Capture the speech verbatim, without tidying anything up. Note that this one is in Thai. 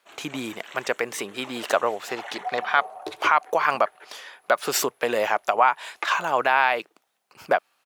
ที่ดีเนี่ยมันจะเป็นสิ่งที่ดีกับระบบเศรษฐกิจในภาพภาพกว้างแบบแบบสุดๆไปเลยครับแต่ว่าถ้าเราได้แบบ